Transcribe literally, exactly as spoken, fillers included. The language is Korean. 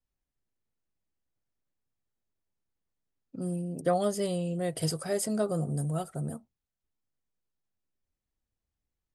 음, 영어 선생님을 계속 할 생각은 없는 거야, 그러면?